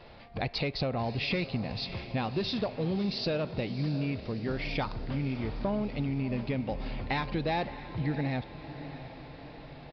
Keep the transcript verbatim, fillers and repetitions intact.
That takes out all the shakiness. Now, this is the only setup that you need for your shop. You need your phone and you need a gimbal. After that, you're going to have